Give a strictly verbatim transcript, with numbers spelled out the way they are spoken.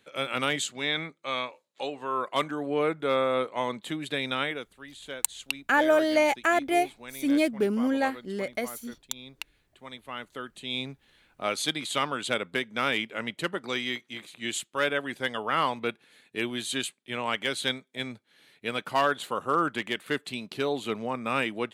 a, a nice win uh, over Underwood uh, on Tuesday night, a three-set sweep there against the Eagles, winning at twenty-five eleven, twenty-five fifteen, twenty-five thirteen. Uh, Sydney Summers had a big night. I mean, typically you, you you spread everything around, but it was just, you know, I guess in in, in the cards for her to get fifteen kills in one night. What